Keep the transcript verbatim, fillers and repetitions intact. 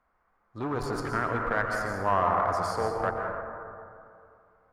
Lewis is currently practicing law as a sole practitioner.